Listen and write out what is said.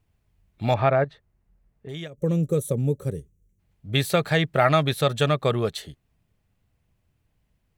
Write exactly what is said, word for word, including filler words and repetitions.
ମହାରାଜ, ଏଇ ଆପଣଙ୍କ ସମ୍ମୁଖରେ ବିଷ ଖାଇ ପ୍ରାଣ ବିସର୍ଜନ କରୁଅଛି।